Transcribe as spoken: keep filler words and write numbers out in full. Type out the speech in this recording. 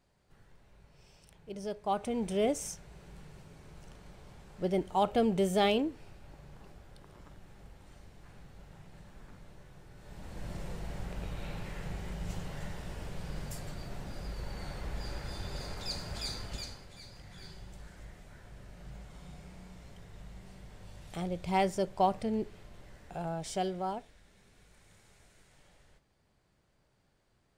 It is a cotton dress with an autumn design. And it has a cotton uh, shalwar.